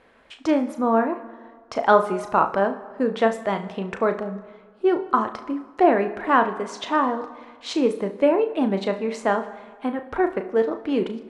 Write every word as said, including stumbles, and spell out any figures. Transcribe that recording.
Dinsmore, to Elsie's papa, who just then came toward them, you ought to be very proud of this child. She is the very image of yourself, and a perfect little beauty.